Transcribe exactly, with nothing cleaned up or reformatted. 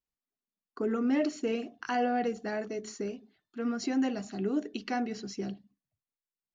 Colomer C. Álvarez Dardet C. Promoción de la salud y cambio social.